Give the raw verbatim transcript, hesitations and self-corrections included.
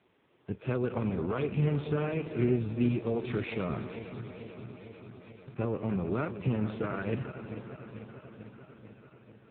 The pellet on the right-hand side is the Ultrashock. The pellet on the left-hand side